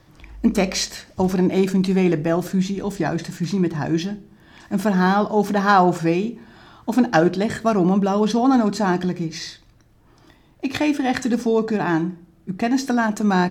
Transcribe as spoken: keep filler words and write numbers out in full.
Een tekst over een eventuele belfusie of juiste fusie met Huizen. Een verhaal over de H O V of een uitleg waarom een blauwe zone noodzakelijk is. Ik geef er echter de voorkeur aan uw kennis te laten maken